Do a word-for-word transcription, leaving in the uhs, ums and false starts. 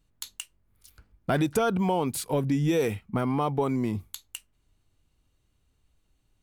Na the third month of the year my mama born me.